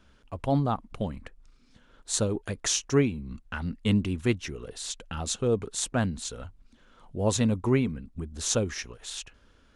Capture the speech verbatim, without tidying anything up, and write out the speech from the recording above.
Upon that point, so extreme an individualist as Herbert Spencer was in agreement with the socialist.